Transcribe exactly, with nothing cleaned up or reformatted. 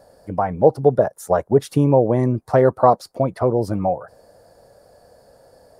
You can buy multiple bets like which team will win, player props, point totals, and more.